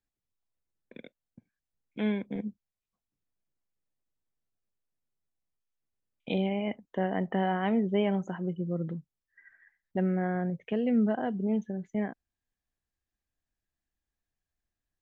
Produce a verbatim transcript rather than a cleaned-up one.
إمم، إمم. ياه! أنت أنت عامل زي أنا وصاحبتي برضه، لمّا نتكلم بقى بننسى نفسنا.